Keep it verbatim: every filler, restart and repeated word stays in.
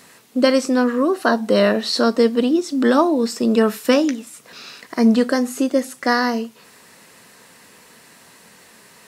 There is no roof up there, so the breeze blows in your face and you can see the sky.